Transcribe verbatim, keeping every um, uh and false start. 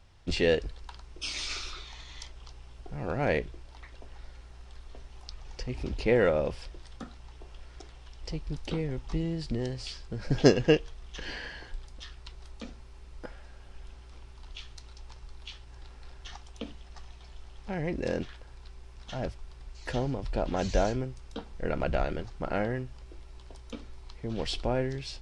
shit. Alright. Taken care of. Taking care of business. Alright then. I've come, I've got my diamond. Or not my diamond, my iron. Here are more spiders.